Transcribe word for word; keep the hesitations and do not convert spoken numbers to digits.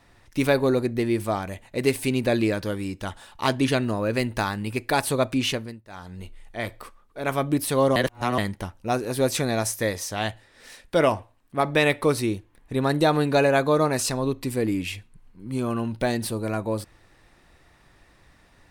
ti fai quello che devi fare ed è finita lì la tua vita. A diciannove, venti anni, che cazzo capisci a venti anni? Ecco, era Fabrizio Corona, era novanta, la, la situazione è la stessa, eh. Però va bene così, rimandiamo in galera Corona e siamo tutti felici. Io non penso che la cosa